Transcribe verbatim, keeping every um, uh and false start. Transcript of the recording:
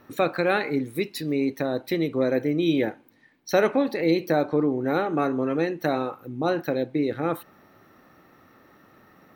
fakra il-vittmi ta' t-tieni gwerra dinjija. Sar ukoll tqejjed ta' kuruna mal-monument ta' Malta Rebbieħa